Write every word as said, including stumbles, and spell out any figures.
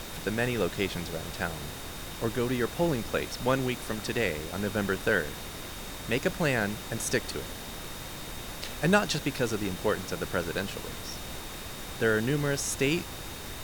at the many locations around town. Or go to your polling place one week from today on November third. Make a plan and stick to it. And not just because of the importance of the presidential race. There are numerous state,